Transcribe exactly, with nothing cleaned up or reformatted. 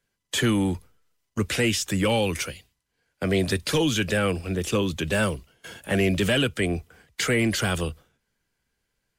to replace the yawl train. I mean, they closed it down when they closed it down. And in developing train travel,